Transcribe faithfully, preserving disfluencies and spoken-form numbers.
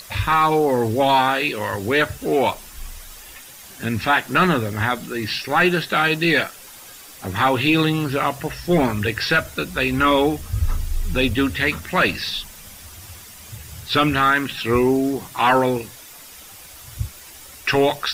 how or why or wherefore. In fact, none of them have the slightest idea of how healings are performed, except that they know they do take place, sometimes through oral talks